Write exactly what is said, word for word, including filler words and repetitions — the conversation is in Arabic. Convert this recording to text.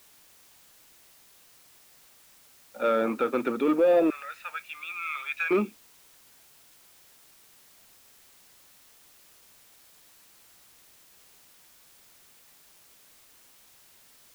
آه، انت كنت بتقول بقى ان ناقصها باك يمين وايه تاني؟